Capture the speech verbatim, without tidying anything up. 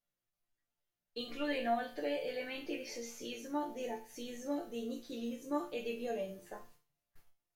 Include inoltre elementi di sessismo, di razzismo, di nichilismo e di violenza.